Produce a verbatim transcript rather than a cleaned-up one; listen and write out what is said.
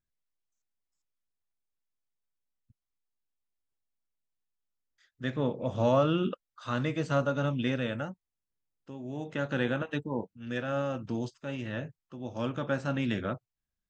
देखो, हॉल खाने के साथ अगर हम ले रहे हैं ना, तो वो क्या करेगा ना, देखो मेरा दोस्त का ही है, तो वो हॉल का पैसा नहीं लेगा।